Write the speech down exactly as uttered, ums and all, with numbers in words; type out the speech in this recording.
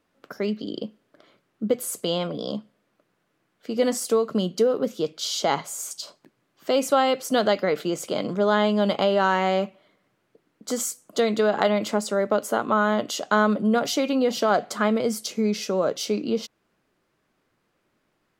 creepy, a bit spammy. If you're gonna stalk me, do it with your chest. Face wipes, not that great for your skin. Relying on A I, just don't do it. I don't trust robots that much. Um, not shooting your shot. Time is too short. Shoot your shot.